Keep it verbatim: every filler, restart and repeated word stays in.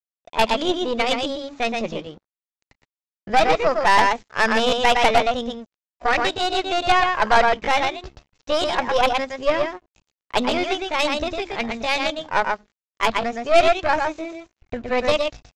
at least the nineteenth century. Weather forecasts are made by collecting quantitative data about the current state of the atmosphere and using scientific understanding of atmospheric processes to predict